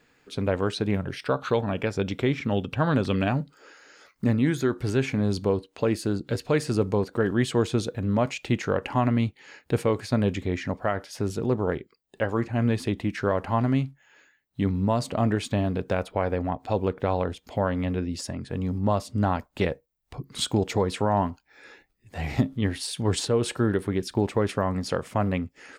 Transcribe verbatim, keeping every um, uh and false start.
and diversity under structural and I guess educational determinism now, and use their position as both places as places of both great resources and much teacher autonomy to focus on educational practices that liberate. Every time they say teacher autonomy, you must understand that that's why they want public dollars pouring into these things, and you must not get school choice wrong. You're, we're so screwed if we get school choice wrong and start funding